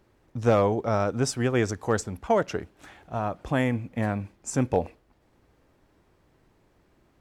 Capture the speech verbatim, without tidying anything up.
though, uh, this really is a course in poetry, uh, plain and simple.